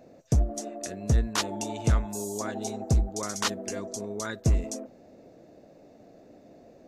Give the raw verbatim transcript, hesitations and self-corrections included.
And then me hamu one in Tibua me break one water.